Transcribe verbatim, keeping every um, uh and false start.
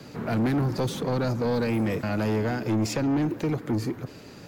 Al menos dos horas, dos horas y media. A la llegada, inicialmente los principios